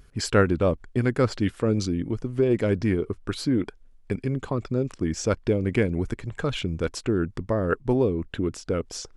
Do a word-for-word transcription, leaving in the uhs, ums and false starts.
He started up in a gusty frenzy with a vague idea of pursuit, and incontinently sat down again with a concussion that stirred the bar below to its depths.